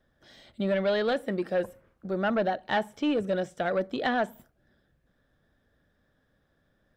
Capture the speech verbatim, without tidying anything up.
And you're going to really listen because remember that S T is going to start with the S.